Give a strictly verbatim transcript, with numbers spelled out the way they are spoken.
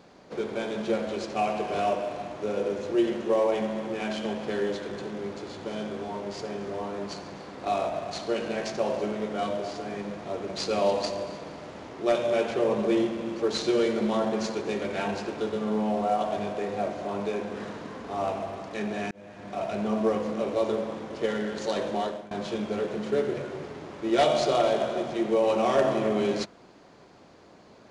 That Ben and Jeff just talked about, the, the three growing national carriers continuing to spend along the same lines. Uh, Sprint, Nextel doing about the same uh, themselves. Let Metro and Leap pursuing the markets that they've announced that they're going to roll out and that they have funded. Um, and then uh, a number of, of other carriers, like Mark mentioned, that are contributing. The upside, if you will, in our view is